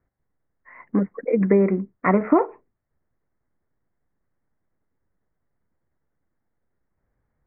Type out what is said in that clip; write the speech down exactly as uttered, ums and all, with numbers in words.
مسؤول اجباري، عارفه؟